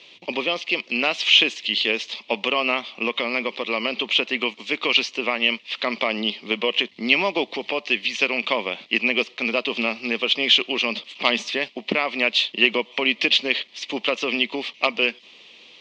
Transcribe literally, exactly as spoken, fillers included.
Obowiązkiem nas wszystkich jest obrona lokalnego parlamentu przed jego wykorzystywaniem w kampanii wyborczej. Nie mogą kłopoty wizerunkowe jednego z kandydatów na najważniejszy urząd w państwie uprawniać jego politycznych współpracowników, aby